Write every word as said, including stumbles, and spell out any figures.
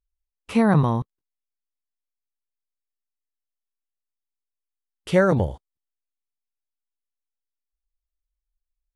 Caramel. Caramel.